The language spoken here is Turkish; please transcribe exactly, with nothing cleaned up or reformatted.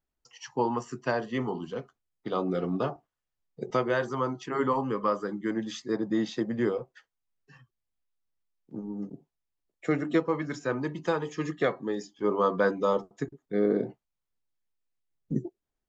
küçük olması tercihim olacak planlarımda. E, tabii her zaman için öyle olmuyor. Bazen gönül işleri değişebiliyor. Hmm, Çocuk yapabilirsem de bir tane çocuk yapmayı istiyorum abi ben de artık. E,